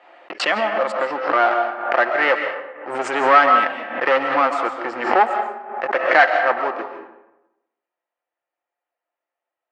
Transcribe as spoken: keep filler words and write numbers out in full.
Тему расскажу про прогрев, вызревание, реанимацию отказников. Это как работать